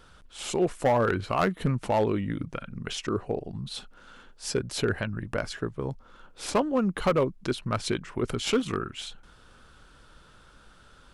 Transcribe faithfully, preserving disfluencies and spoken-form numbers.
"So far as I can follow you, then, Mister Holmes," said Sir Henry Baskerville, "someone cut out this message with a scissors."